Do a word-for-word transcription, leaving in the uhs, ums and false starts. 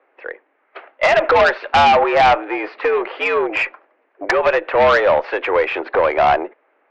three. And of course, uh, we have these two huge gubernatorial situations going on.